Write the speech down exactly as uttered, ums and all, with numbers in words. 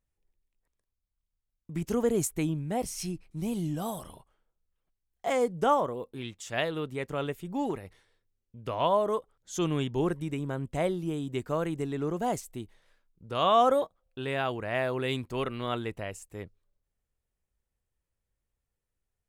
Vi trovereste immersi nell'oro. È d'oro il cielo dietro alle figure, d'oro sono i bordi dei mantelli e i decori delle loro vesti, d'oro le aureole intorno alle teste.